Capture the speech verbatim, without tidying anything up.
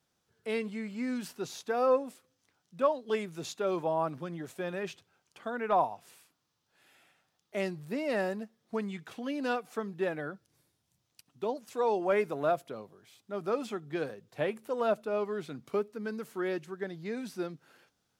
and you use the stove, don't leave the stove on when you're finished. Turn it off. And then, when you clean up from dinner, don't throw away the leftovers. No, those are good. Take the leftovers and put them in the fridge. We're going to use them